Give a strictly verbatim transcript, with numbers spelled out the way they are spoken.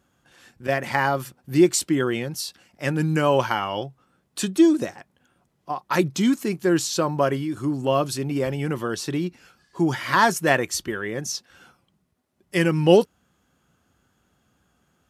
that have the experience and the know-how to do that. Uh, I do think there's somebody who loves Indiana University who has that experience in a multi